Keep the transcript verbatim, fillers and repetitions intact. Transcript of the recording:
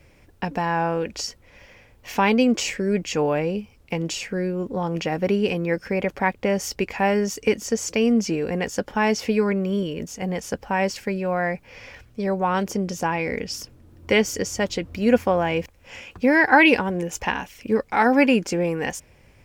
about finding true joy and true longevity in your creative practice, because it sustains you and it supplies for your needs and it supplies for your your wants and desires. This is such a beautiful life. You're already on this path. You're already doing this.